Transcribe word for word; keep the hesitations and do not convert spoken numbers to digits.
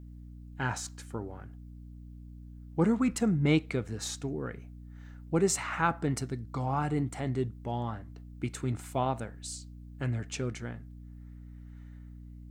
asked for one. What are we to make of this story? What has happened to the God-intended bond between fathers and their children?